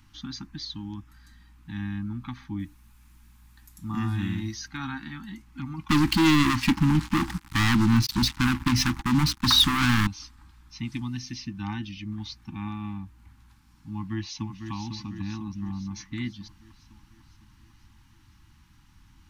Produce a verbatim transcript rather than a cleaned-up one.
sou essa pessoa. É, nunca fui. Mas, uhum. cara, é, é uma coisa que eu fico muito preocupado, né? Se você parar pra pensar como as pessoas sentem uma necessidade de mostrar uma versão, uma versão falsa versão, delas versão, na, nas redes.